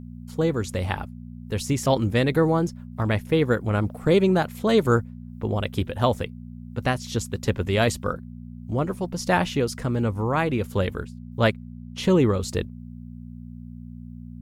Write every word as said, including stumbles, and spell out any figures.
flavors they have. Their sea salt and vinegar ones are my favorite when I'm craving that flavor but want to keep it healthy. But that's just the tip of the iceberg. Wonderful pistachios come in a variety of flavors, like chili roasted,